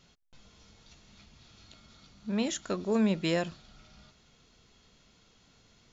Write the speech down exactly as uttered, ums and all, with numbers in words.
мишка гуммибер